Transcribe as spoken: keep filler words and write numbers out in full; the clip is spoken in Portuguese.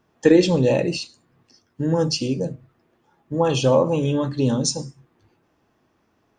Três mulheres? uma antiga? uma jovem e uma criança?